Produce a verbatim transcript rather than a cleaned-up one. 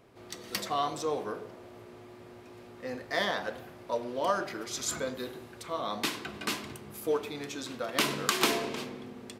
the toms over and add a larger suspended tom, fourteen inches in diameter,